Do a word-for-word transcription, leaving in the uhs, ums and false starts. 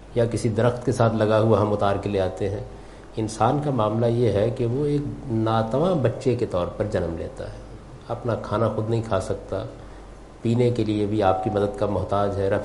या किसी दरख्त के साथ लगा हुआ हम उतार के ले आते हैं। इंसान का मामला ये है कि वो एक नातवा बच्चे के तौर पर जन्म लेता है, अपना खाना खुद नहीं खा सकता, पीने के लिए भी आपकी मदद का मोहताज है,